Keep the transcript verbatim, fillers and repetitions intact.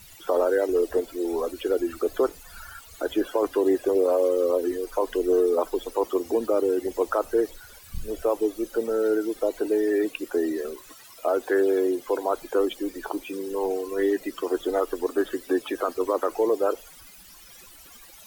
salarial pentru aducerea de jucători. Acest factor, este, un factor a fost un factor bun, dar din păcate nu s-a văzut în rezultatele echipei. Alte informații sau știu, discuții, nu, nu e etic profesional să vorbesc de ce s-a întâmplat acolo, dar